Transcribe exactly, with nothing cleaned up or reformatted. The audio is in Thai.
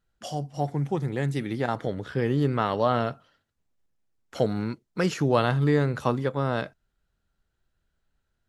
พอพอคุณพูดถึงเรื่องจิตวิทยาผมเคยได้ยินมาว่าผมไม่ชัวร์นะเรื่องเขาเรียกว่า